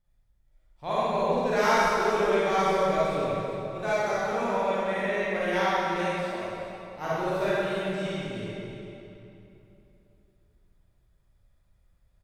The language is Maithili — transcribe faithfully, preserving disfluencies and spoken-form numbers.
हम बहुत रास गोल होयबासँ बचलहुँ मुदा तखनो हमर मेहनति पर्याप्त नहि छल आ दोसर टीम जीत गेल।